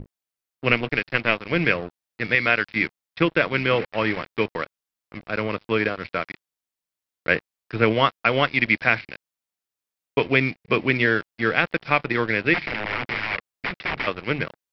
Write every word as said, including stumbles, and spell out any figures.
when I'm looking at ten thousand windmills, it may matter to you. Tilt that windmill all you want. Go for it. I don't want to slow you down or stop you, right? Because I want I want you to be passionate. But when but when you're you're at the top of the organization, ten thousand windmills,